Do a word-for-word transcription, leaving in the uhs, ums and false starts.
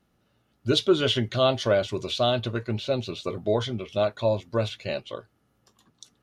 This position contrasts with the scientific consensus that abortion does not cause breast cancer.